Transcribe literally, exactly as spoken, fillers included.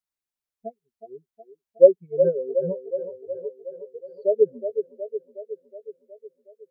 breaking a mirror is not seven.